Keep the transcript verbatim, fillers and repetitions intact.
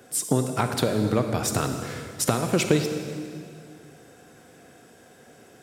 und aktuellen Blockbustern. Star verspricht